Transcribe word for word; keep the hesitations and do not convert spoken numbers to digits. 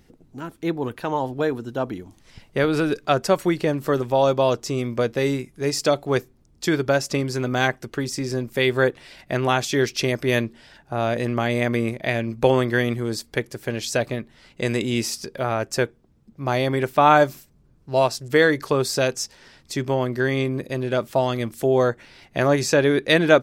not able to come all the way with the W. Yeah, it was a, a tough weekend for the volleyball team, but they, they stuck with two of the best teams in the M A C, the preseason favorite and last year's champion uh, in Miami, and Bowling Green, who was picked to finish second in the East, uh, took Miami to five, lost very close sets to Bowling Green, ended up falling in four. And like you said, it ended up